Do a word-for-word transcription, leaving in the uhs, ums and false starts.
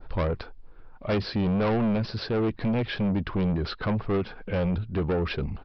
part, I see no necessary connection between discomfort and devotion.